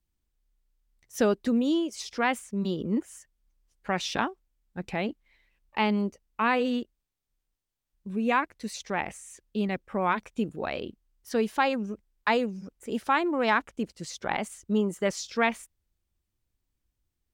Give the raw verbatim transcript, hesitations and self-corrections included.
So to me, stress means pressure, okay? And I react to stress in a proactive way. So if I, I, if I'm reactive to stress, means the stress